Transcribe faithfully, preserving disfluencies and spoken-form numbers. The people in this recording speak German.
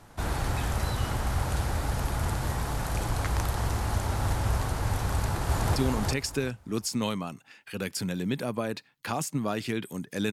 Und Texte Lutz Neumann. Redaktionelle Mitarbeit Carsten Weichelt und Ellen